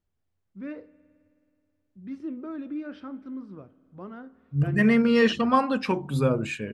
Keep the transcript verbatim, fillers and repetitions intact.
Ve bizim böyle bir yaşantımız var. Bana yani, bedenimi yaşaman da çok güzel bir şey.